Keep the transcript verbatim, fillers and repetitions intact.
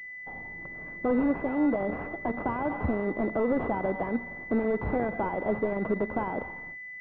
While he was saying this, a cloud came and overshadowed them, and they were terrified as they entered the cloud.